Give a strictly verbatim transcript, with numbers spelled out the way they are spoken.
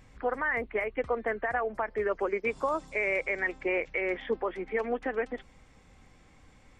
forma en que hay que contentar a un partido político eh, en el que eh, su posición muchas veces